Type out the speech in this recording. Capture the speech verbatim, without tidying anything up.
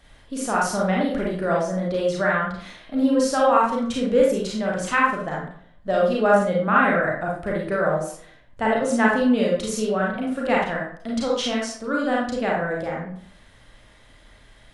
He saw so many pretty girls in a day's round, and he was so often too busy to notice half of them, though he was an admirer of pretty girls, that it was nothing new to see one and forget her until chance threw them together again.